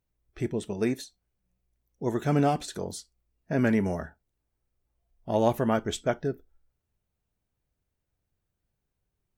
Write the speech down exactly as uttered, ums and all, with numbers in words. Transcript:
people's beliefs, overcoming obstacles, and many more. I'll offer my perspective